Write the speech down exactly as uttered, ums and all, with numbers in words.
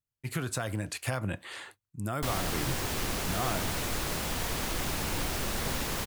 We could have taken it to cabinet. No, Barbie. No.